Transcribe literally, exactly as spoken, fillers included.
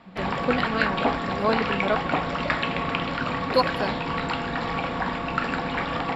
ده بكل انواعه بقى، اللي هو اللي بالمربى تحفه.